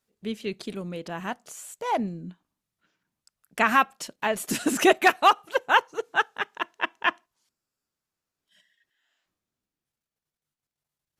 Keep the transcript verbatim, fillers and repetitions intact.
Wie viel Kilometer hat's denn gehabt, als du es gekauft hast?